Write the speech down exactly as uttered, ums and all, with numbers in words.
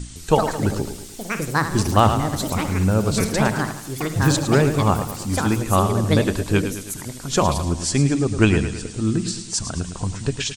talks little. His laugh is like a nervous attack. His grey eyes, usually calm and meditative, shone with singular brilliance at the least sign of contradiction.